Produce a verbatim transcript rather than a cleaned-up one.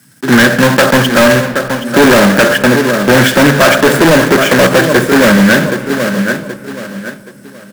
não está constando fulano, está constando, constando pastor fulano, porque chamar pastor fulano, né?